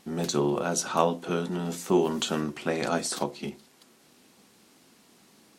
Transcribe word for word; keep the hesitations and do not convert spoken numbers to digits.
middle as Hull, Purdon and Thornton play ice hockey.